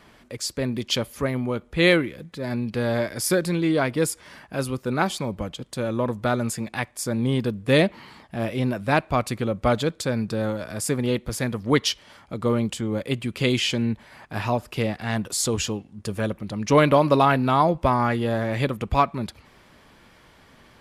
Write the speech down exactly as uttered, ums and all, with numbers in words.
expenditure framework period. And uh, certainly, I guess, as with the national budget, a lot of balancing acts are needed there uh, in that particular budget, and uh, seventy-eight percent of which are going to uh, education, uh, healthcare and social development. I'm joined on the line now by uh, Head of Department